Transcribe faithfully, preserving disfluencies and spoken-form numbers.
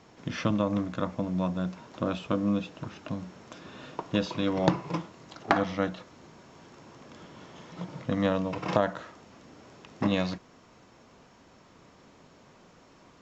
еще данный микрофон обладает той особенностью, что если его держать примерно вот так, не